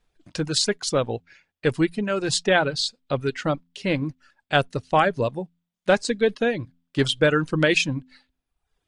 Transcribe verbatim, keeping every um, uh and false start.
to the six level. If we can know the status of the trump king at the five level, that's a good thing. Gives better information